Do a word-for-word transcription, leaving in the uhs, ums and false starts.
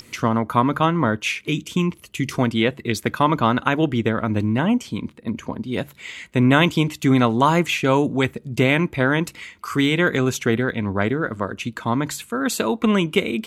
Toronto Comic-Con, March eighteenth to twentieth is the Comic-Con. I will be there on the nineteenth and twentieth. The nineteenth doing a live show with Dan Parent, creator, illustrator, and writer of Archie Comics' first openly gay